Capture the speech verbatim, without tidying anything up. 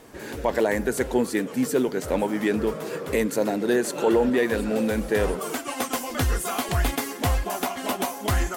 para que la gente se concientice de lo que estamos viviendo en San Andrés, Colombia y en el mundo entero.